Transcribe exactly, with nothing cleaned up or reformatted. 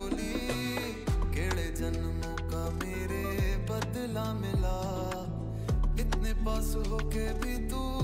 केड़े जन्मों का मेरे बदला मिला, इतने पास होके भी तू